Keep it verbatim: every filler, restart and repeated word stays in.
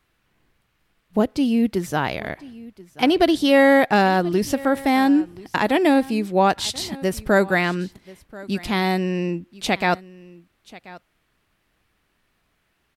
What do you desire? Do you desire? Anybody here a Anybody Lucifer here, fan? Uh, Lucifer I don't know if you've watched this you've program. Watched this program. You can you check can out check out